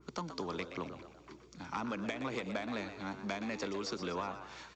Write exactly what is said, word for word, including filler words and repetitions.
ก็ต้องตัวเล็กลงอ่าเหมือนแบงค์เราเห็นแบงค์เลยนะแบงค์เนี่ยจะรู้สึกเลยว่า